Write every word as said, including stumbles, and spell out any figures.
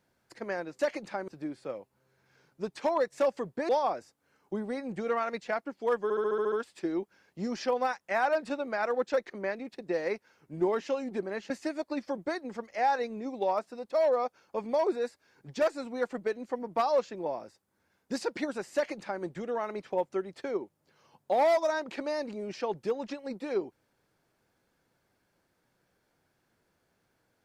command a second time to do so. The Torah itself forbids laws. We read in Deuteronomy chapter four, verse two, you shall not add unto the matter which I command you today, nor shall you diminish. Specifically forbidden from adding new laws to the Torah of Moses, just as we are forbidden from abolishing laws. This appears a second time in Deuteronomy twelve thirty-two. All that I am commanding you shall diligently do.